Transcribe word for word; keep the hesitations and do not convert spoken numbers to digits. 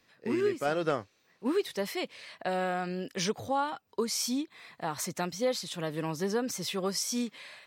Et oui, il n'est oui, pas c'est... anodin. Oui, oui, tout à fait. Euh, je crois aussi, alors c'est un piège, c'est sur la violence des hommes, c'est sur aussi